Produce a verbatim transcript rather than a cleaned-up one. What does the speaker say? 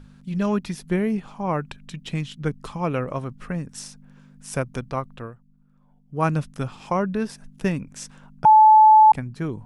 "You know it is very hard to change the color of a prince," said the doctor. "One of the hardest things a can do."